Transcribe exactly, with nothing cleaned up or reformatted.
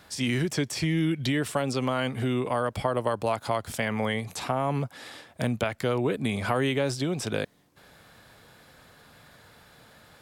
you to two dear friends of mine who are a part of our Blackhawk family, Tom and Becca Whitney. How are you guys doing today?